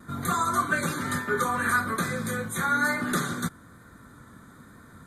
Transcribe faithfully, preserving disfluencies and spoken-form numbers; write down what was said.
Follow me, we're gonna have a real good time.